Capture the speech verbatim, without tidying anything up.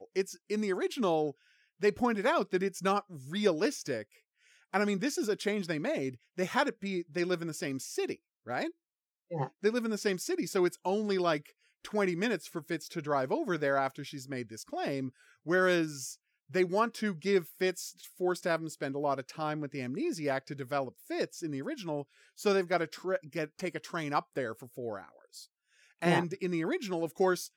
It's in the original, they pointed out that it's not realistic. And I mean, this is a change they made. They had it be, they live in the same city, right? Yeah. They live in the same city. So it's only like twenty minutes for Fitz to drive over there after she's made this claim. Whereas they want to give Fitz, forced to have him spend a lot of time with the Amnesiac to develop Fitz in the original. So they've got to tra- get take a train up there for four hours. And yeah. in the original, of course,